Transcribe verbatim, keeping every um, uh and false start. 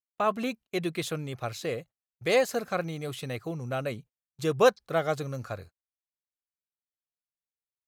Public एडुकेसननि फारसे बे सोरखारनि नेवसिनायखौ नुनानै जोबोद रागा जोंनो ओंखारो!